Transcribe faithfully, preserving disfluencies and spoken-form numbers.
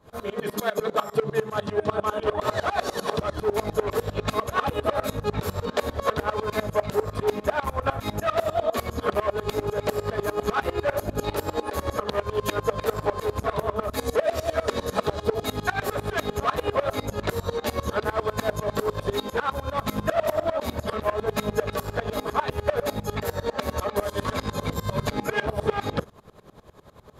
This Bible got to be my human mind. I got to want to read it on my tongue. And I will never put you down. And all the things that you say are right. And when you never go for the power. I got to everything Bible. And I will never put you down. And all the things that you say are right. And when you never go for the power.